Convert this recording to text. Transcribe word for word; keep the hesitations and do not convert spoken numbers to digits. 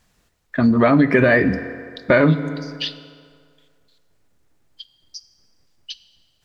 كان بيبقى عامل كده عادي، فاهم.